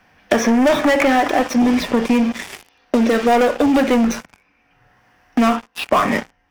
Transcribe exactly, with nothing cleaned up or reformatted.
dat er nog meer gehad als de Minzpartien und er wollte unbedingt nach Spanien.